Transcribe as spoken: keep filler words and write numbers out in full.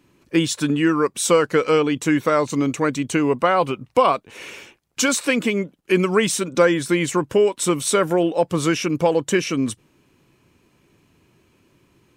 Eastern Europe circa early two thousand twenty-two about it. But just thinking in the recent days, these reports of several opposition politicians